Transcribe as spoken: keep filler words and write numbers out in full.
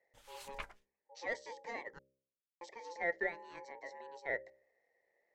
Just as good. Just because he's hurt during the answer doesn't mean he's hurt.